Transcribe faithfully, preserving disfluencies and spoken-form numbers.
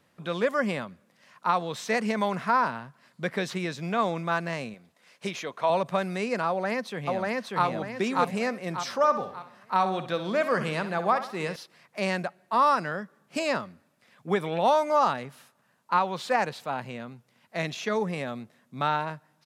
deliver him. I will set him on high because he has known my name. He shall call upon me and I will answer him. I will answer him. I will be with him in trouble. I will deliver him, now watch this, and honor him. With long life I will satisfy him and show him my